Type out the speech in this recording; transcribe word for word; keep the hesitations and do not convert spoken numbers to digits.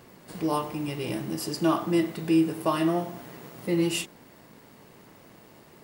blocking it in. This is not meant to be the final finished